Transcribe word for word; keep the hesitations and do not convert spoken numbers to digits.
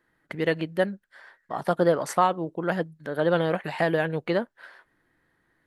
كبيرة جدا. فأعتقد هيبقى صعب، وكل واحد غالبا هيروح لحاله يعني وكده.